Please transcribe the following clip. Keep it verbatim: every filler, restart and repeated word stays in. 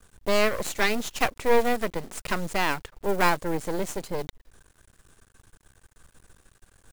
there a strange chapter of evidence comes out, or rather is elicited.